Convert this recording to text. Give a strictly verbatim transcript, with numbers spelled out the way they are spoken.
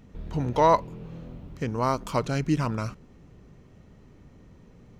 ผมก็เห็นว่าเขาจะให้พี่ทำนะ